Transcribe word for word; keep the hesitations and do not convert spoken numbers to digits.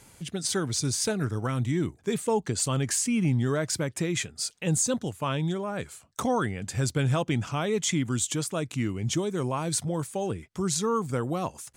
Management services centered around you. They focus on exceeding your expectations and simplifying your life. Corient has been helping high achievers just like you enjoy their lives more fully, preserve their wealth,